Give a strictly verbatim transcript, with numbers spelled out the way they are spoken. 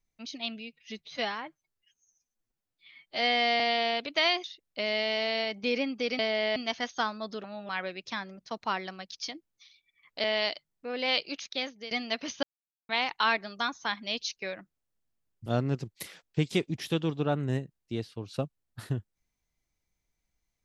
için en büyük ritüel. Ee, bir de e, derin derin e, nefes alma durumum var böyle bir kendimi toparlamak için. Ee, böyle üç kez derin nefes alıyorum ve ardından sahneye çıkıyorum. Anladım. Peki üçte durduran ne diye sorsam?